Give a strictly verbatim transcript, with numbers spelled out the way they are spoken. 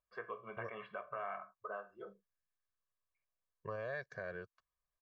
Você falou também da que a gente dá para o Brasil. É, cara,